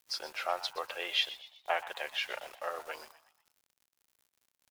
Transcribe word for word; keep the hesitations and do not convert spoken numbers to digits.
in transportation, architecture and urban